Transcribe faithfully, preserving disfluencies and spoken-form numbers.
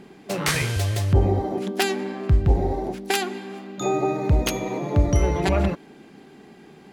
only.